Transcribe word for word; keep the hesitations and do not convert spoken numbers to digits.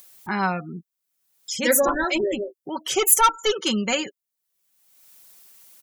Um, kids stop thinking. Well, kids stop thinking. They,